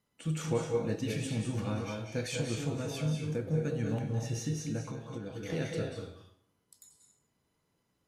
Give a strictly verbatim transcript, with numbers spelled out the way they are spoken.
Toutefois, la diffusion d'ouvrages, d'actions de formation ou d'accompagnement nécessite l'accord de leur créateur.